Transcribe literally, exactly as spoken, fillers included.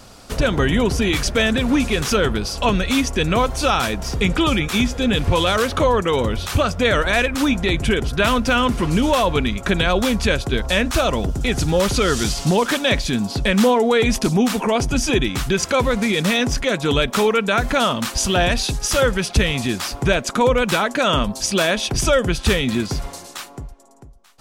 September, you'll see expanded weekend service on the east and north sides, including Eastern and Polaris corridors. Plus, there are added weekday trips downtown from New Albany, Canal Winchester, and Tuttle. It's more service, more connections, and more ways to move across the city. Discover the enhanced schedule at coda.com slash service changes. That's coda.com slash service changes.